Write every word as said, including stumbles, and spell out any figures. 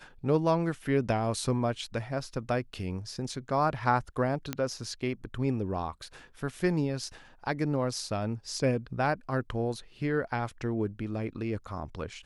No longer fear thou so much the hest of thy king, since God hath granted us escape between the rocks. For Phineas, Agenor's son, said that our toils hereafter would be lightly accomplished.